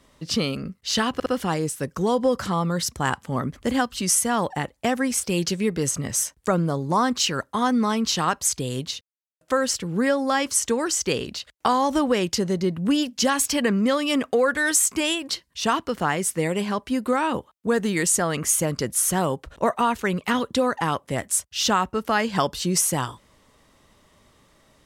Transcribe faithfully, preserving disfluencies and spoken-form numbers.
Ching. Shopify is the global commerce platform that helps you sell at every stage of your business. From the launch your online shop stage, first real-life store stage, all the way to the did we just hit a million orders stage? Shopify's there to help you grow. Whether you're selling scented soap or offering outdoor outfits, Shopify helps you sell.